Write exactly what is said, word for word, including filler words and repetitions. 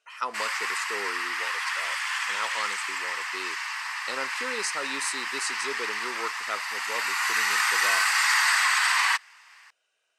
how much of the story we want to tell and how honest we want to be. And I'm curious how you see this exhibit and your work perhaps more broadly fitting into that